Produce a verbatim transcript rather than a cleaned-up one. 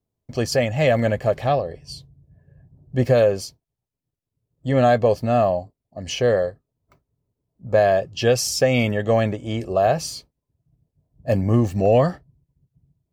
simply saying, hey, I'm going to cut calories. Because you and I both know, I'm sure, that just saying you're going to eat less and move more